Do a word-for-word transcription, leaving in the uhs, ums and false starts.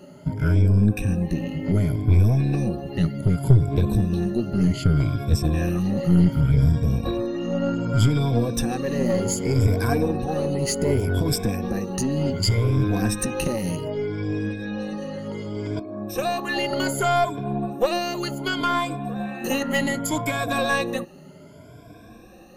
iron candy. Well, we all know that Kwaku, the Konongo Blanchery, is now an iron boy. You know what time it is? It's the Iron Boy Mixtape, hosted by D J Wasta K. Trouble in my soul, war with my mind, keeping it together like the